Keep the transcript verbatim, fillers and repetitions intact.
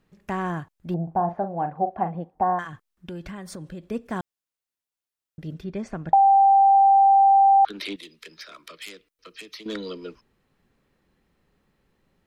เฮกตาร์ดินป่าสงวน หกพัน เฮกตาร์โดยท่านสมเพชรได้กล่าวดินที่ได้สัมปทานพื้นที่ดินเป็นสามประเภทประเภทที่หนึ่งมัน